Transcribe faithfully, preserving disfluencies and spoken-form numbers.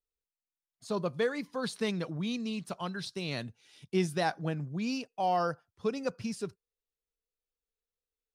So the very first thing that we need to understand is that when we are putting a piece of